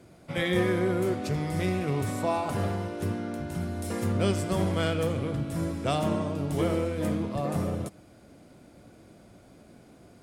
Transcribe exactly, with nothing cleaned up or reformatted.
Near to me or far, does no matter, darling, where you are.